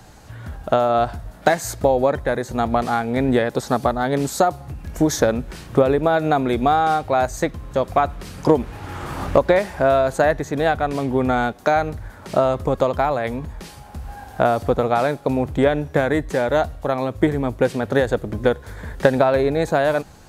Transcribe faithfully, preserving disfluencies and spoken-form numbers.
uh, tes power dari senapan angin, yaitu senapan angin Subfusion dua lima enam lima klasik coklat chrome. Oke, uh, saya di sini akan menggunakan uh, botol kaleng, uh, botol kaleng, kemudian dari jarak kurang lebih lima belas meter ya sahabat builder. Dan kali ini saya akan